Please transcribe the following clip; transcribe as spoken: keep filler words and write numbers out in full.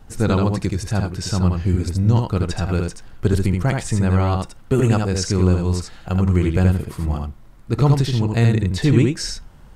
that I want to give this tablet to someone who has not got a tablet but has been practicing their art, building up their skill levels and would really benefit from one. The competition will end in two weeks.